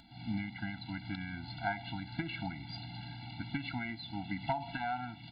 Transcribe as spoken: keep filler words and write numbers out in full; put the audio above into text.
nutrients, which is actually fish waste. The fish waste will be pumped out of